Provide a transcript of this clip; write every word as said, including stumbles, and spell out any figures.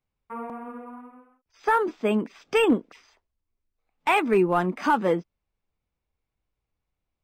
Something stinks. Everyone covers